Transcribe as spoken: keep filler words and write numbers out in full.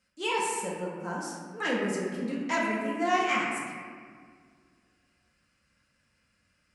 Yes, said Little Klaus. My wizard can do everything that I ask.